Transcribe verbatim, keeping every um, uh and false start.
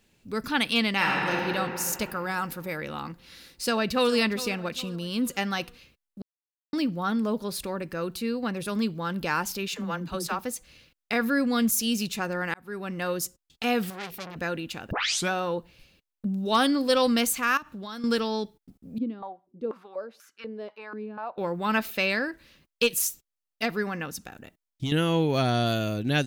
we're kind of in and out. Like, we don't stick around for very long. So I totally understand what she means. And like, only one local store to go to, when there's only one gas station, one post office, everyone sees each other and everyone knows everything about each other. So one little mishap, one little, you know, divorce in the area or one affair, it's everyone knows about it. You know, uh, now